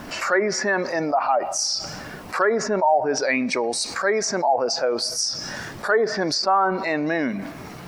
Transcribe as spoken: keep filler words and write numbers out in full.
Praise him in the heights. Praise him, all his angels. Praise him, all his hosts. Praise him, sun and moon.